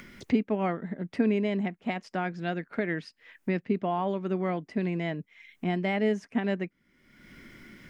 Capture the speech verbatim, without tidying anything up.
People are tuning in, have cats, dogs, and other critters. We have people all over the world tuning in. And that is kind of the